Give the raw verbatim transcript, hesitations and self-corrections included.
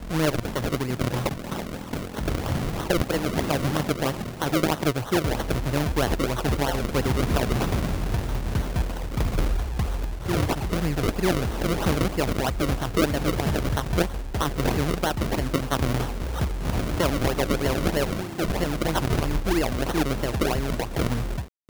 Merda, correria do carro. El premio sacado más atrás ayuda a reducir las preferencias de los usuarios por el estado. Los sectores industriales son servicios de optimización de rutas de desastre hacia ciudades en Pentágono. Son W W, el centro de información de límites de